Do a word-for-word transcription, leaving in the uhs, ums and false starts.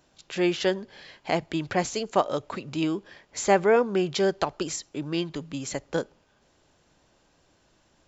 have been pressing for a quick deal several major topics remain to be settled